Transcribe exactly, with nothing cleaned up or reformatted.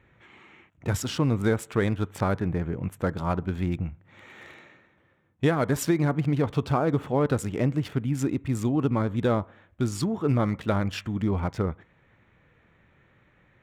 Das ist schon eine sehr strange Zeit, in der wir uns da gerade bewegen. Ja, deswegen habe ich mich auch total gefreut, dass ich endlich für diese Episode mal wieder Besuch in meinem kleinen Studio hatte.